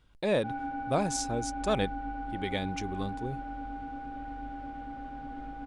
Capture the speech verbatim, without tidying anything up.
Ed, Bass has done it, he began jubilantly.